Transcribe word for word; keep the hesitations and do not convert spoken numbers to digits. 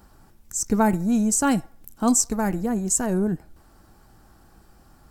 Skvelje i seg. Han skvelja i seg øl.